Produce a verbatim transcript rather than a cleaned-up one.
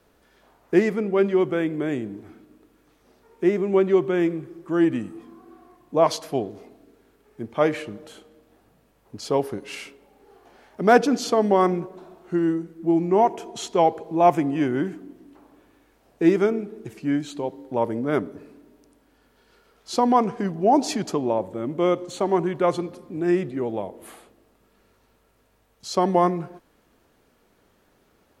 Even when you're being mean, even when you're being greedy, lustful, impatient, and selfish. Imagine someone who will not stop loving you even if you stop loving them. Someone who wants you to love them, but someone who doesn't need your love. Someone